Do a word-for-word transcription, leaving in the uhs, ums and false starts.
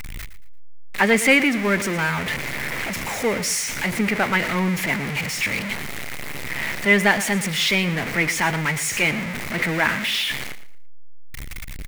As I say these words aloud, of course, I think about my own family history. There's that sense of shame that breaks out on my skin like a rash.